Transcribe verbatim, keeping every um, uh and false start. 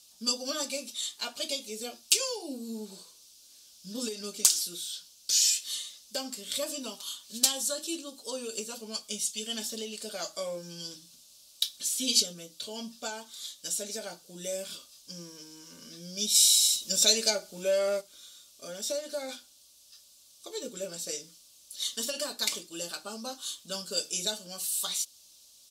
Mais comment après quelques heures, nous les nous donc revenons. Nazaki look oyo est vraiment inspiré dans celle là euh, si je me trompe pas dans celle là couleur miss dans celle là couleur dans celle là combien de couleurs dans celle dans celle là quatre couleurs à pamba donc ils ont vraiment facile